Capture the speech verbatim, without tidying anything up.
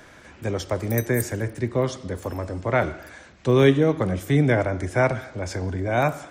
de los patinetes eléctricos de forma temporal. Todo ello con el fin de garantizar la seguridad